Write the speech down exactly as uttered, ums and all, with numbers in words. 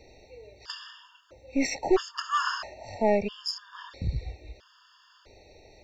Искусство Хари.